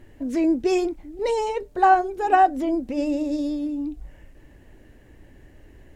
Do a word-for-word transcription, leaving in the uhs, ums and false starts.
Jinping, ni plan ra Jinping.